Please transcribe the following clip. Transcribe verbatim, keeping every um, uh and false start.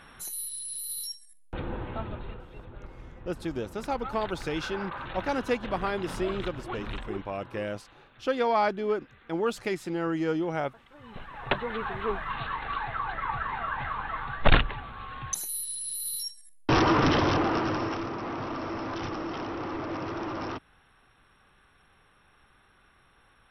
Let's do this. Let's have a conversation. I'll kind of take you behind the scenes of the Space Between podcast, show you how I do it, and worst case scenario, you'll have...